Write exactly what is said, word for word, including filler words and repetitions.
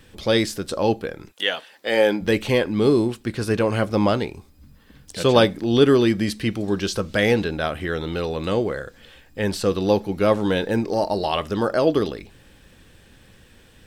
place that's open. Yeah. And they can't move because they don't have the money. Gotcha. So, like, literally these people were just abandoned out here in the middle of nowhere. And so the local government, and a lot of them are elderly.